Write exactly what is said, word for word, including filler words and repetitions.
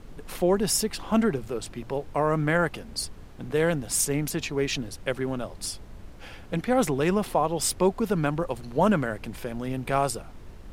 four to six hundred of those people are Americans, and they're in the same situation as everyone else. N P R's Leila Fadel spoke with a member of one American family in Gaza.